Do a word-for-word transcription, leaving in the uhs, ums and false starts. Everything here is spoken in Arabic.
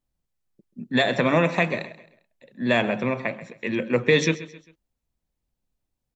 لا طب انا اقول لك حاجه. لا لا طب اقول لك حاجه، لو بياجو